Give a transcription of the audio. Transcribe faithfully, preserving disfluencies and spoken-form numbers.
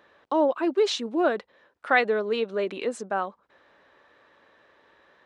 "Oh, I wish you would!" cried the relieved Lady Isabel.